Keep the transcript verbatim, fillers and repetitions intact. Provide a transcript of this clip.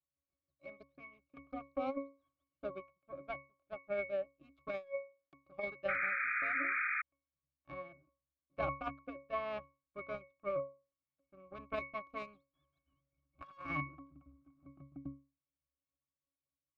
in between these two crossbars, so we can put a vacuum strap over each way to hold it down nice and firmly. Um, that back bit there, we're going to put some windbreak netting, and